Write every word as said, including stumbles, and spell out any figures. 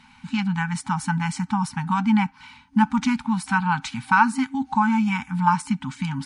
hiljadu devetsto osamdeset osme. godine na početku stvaralačke faze u kojoj je vlastitu filmsku